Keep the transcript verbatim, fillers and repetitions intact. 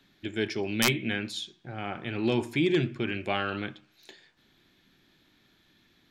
individual maintenance uh, in a low feed input environment,